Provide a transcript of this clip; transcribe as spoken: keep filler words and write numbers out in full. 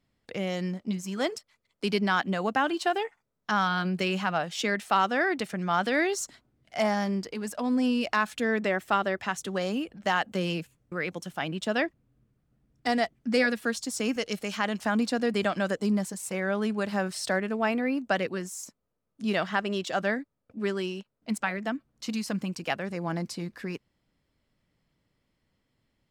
in New Zealand. They did not know about each other. Um, they have a shared father, different mothers. And it was only after their father passed away that they were able to find each other. And they are the first to say that if they hadn't found each other, they don't know that they necessarily would have started a winery, but it was, you know, having each other really inspired them to do something together. They wanted to create